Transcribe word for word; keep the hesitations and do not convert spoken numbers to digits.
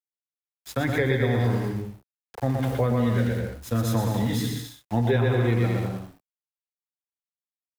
Saint-Calais d'Anjou, trente-trois mille cinq cent dix, Andernos-les-Bains.